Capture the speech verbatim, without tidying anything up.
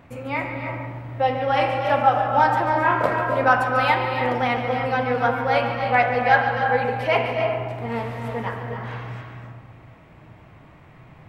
In here, bend your leg, jump up one time around. When you're about to land, you're going to land only on your left leg, right leg up, ready to kick, and then spin out.